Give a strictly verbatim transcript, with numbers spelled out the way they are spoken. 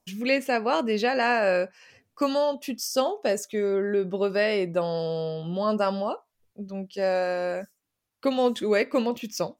Je voulais savoir déjà là, heu, comment tu te sens? Parce que le brevet est dans moins d'un mois, donc heu, comment tu ouais, comment tu te sens?